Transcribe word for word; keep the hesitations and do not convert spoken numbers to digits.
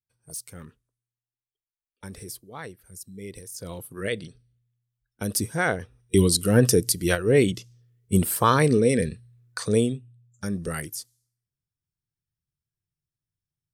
has come, and his wife has made herself ready. And to her it was granted to be arrayed in fine linen, clean and bright.